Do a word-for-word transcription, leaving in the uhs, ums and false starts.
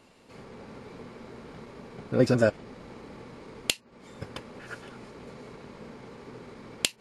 That makes sense.